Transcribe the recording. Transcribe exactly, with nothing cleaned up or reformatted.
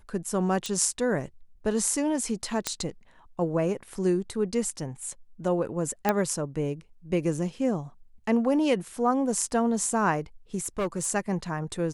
could so much as stir it, but as soon as he touched it, away it flew to a distance, though it was ever so big, big as a hill. And when he had flung the stone aside, he spoke a second time to his